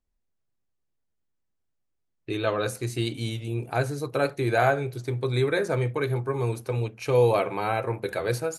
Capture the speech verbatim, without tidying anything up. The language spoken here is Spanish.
Sí, la verdad es que sí. ¿Y haces otra actividad en tus tiempos libres? A mí, por ejemplo, me gusta mucho armar rompecabezas.